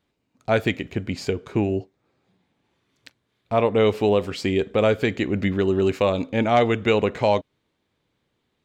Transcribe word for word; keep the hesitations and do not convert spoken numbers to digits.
I think it could be so cool. I don't know if we'll ever see it, but I think it would be really, really fun. And I would build a cog